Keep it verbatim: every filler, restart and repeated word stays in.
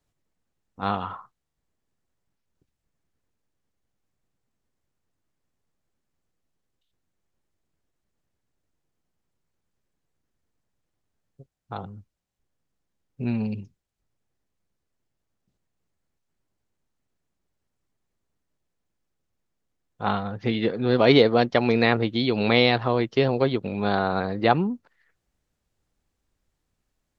Ờ. Ờ. Ừ. Ờ, thì bởi vậy bên trong miền Nam thì chỉ dùng me thôi chứ không có dùng à, giấm.